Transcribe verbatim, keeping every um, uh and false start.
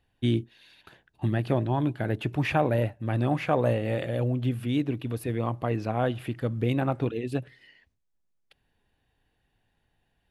E como é que é o nome, cara? É tipo um chalé, mas não é um chalé, é, é um de vidro que você vê uma paisagem, fica bem na natureza.